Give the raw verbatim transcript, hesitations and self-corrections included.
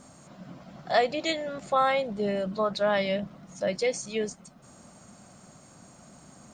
I didn't find the blow dryer, so I just used